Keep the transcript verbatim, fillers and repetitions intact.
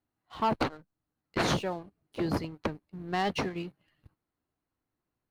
Harper is shown using the imagery